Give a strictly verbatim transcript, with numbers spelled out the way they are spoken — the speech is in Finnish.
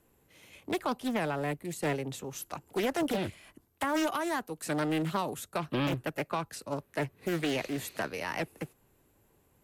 Niko Kivelälle kyselin susta, kun jotenkin mm. tämä on jo ajatuksena niin hauska, mm. että te kaksi olette hyviä ystäviä. Et, et